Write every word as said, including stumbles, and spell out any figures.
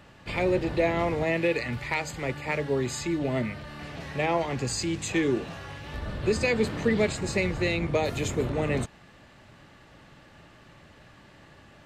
Piloted down, landed, and passed my category C one. Now onto C two. This dive was pretty much the same thing, but just with one inch.